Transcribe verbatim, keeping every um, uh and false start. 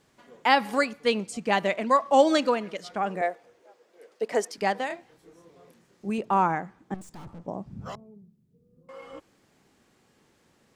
everything together. And we're only going to get stronger because together, we are unstoppable.